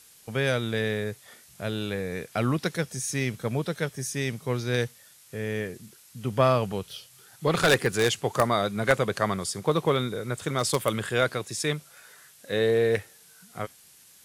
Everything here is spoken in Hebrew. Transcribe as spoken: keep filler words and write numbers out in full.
הרבה על, על עלות הכרטיסים, כמות הכרטיסים, כל זה דובר רבות. בוא נחלק את זה, יש פה כמה, נגעת בכמה נושאים. קודם כל נתחיל מהסוף על מחירי הכרטיסים.